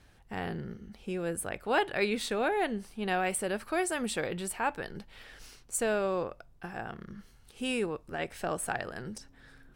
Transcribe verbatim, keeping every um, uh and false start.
And he was like, what? Are you sure? And, you know, I said, of course I'm sure. It just happened. So um, he, like, fell silent.